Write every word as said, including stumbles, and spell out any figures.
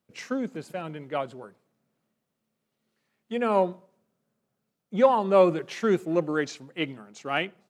Truth is found in God's Word. You know, you all know that truth liberates from ignorance, right?